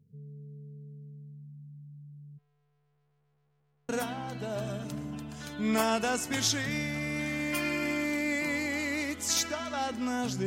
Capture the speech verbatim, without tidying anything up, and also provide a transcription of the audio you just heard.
Рада, надо спешить, чтоб однажды